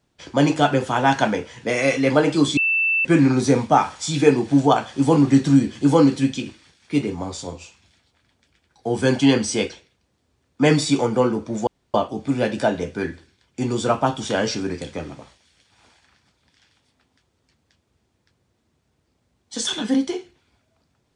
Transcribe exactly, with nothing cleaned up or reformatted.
Manika ben fala quand même. Les, les Maliens aussi ne nous aiment pas. S'ils viennent au pouvoir, ils vont nous détruire, ils vont nous truquer. Que des mensonges. Au vingt et unième siècle, même si on donne le pouvoir au plus radical des peuples, il n'osera pas toucher un cheveu de quelqu'un là-bas. C'est ça la vérité.